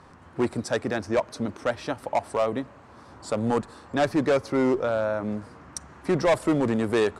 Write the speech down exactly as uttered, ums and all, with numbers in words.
We can take it down to the optimum pressure for off-roading. So mud, now if you go through, um, if you drive through mud in your vehicle,